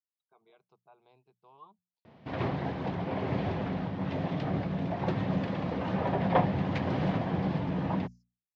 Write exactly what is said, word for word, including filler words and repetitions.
Cambiar totalmente todo.